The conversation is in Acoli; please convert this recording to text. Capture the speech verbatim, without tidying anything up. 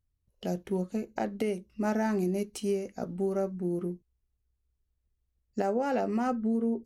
Latwoke adek ma rangine tye aburu aburu lawala ma buru